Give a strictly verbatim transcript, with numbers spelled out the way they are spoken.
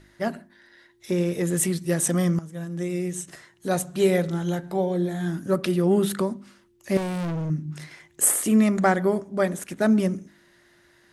¿ya? Eh, es decir, ya se me ven más grandes las piernas, la cola, lo que yo busco. Em, Sin embargo, bueno, es que también